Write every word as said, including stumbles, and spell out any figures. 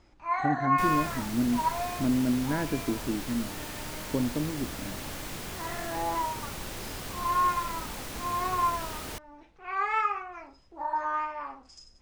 ทั้งทั้งที่เนื้อหามันมันมันน่าจะสูสีกันหน่อยคนก็ไม่หยุดนะ